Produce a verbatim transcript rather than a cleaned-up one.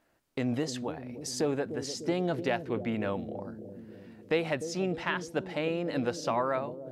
in this way, so that the sting of death would be no more. They had seen past the pain and the sorrow,